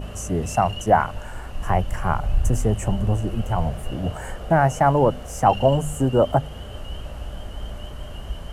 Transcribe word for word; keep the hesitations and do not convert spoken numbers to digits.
写上架、排卡，这些全部都是一条龙服务。那像如果小公司的呃。